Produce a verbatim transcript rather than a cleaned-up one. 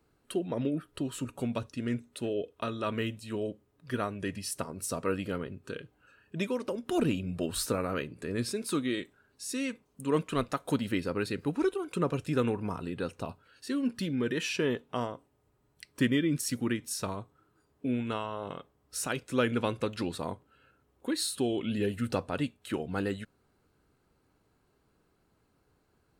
ma molto sul combattimento alla medio-grande distanza, praticamente. Ricorda un po' Rainbow, stranamente, nel senso che se durante un attacco difesa, per esempio, oppure durante una partita normale, in realtà, se un team riesce a tenere in sicurezza una sightline vantaggiosa, questo li aiuta parecchio, ma li aiuta